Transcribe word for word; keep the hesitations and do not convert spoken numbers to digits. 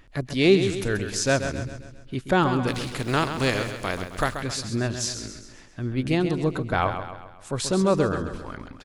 At the age of thirty-seven, he found that he could not live by the practice of medicine and began to look about for some other employment.